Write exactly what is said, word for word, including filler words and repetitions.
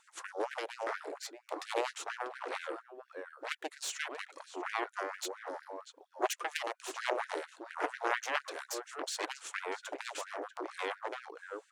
for running around intellectual air, might be constructed of rare earths which prevented the flow of large vortex from setting fire to the air or the air.